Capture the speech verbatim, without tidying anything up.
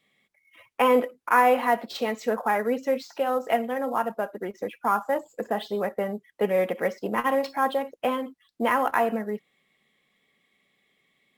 And I had the chance to acquire research skills and learn a lot about the research process, especially within the Neurodiversity Matters project. And now I am a researcher